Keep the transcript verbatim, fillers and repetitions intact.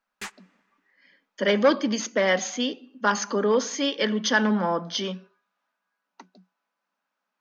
Tra i voti dispersi, Vasco Rossi e Luciano Moggi.